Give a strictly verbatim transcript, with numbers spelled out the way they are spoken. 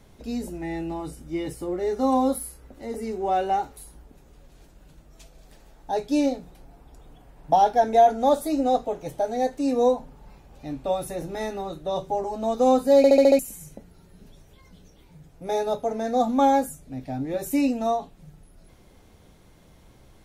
X menos Y sobre dos es igual a... Aquí va a cambiar no signos porque está negativo. Entonces menos dos por uno, dos x. Menos por menos más. Me cambio de signo.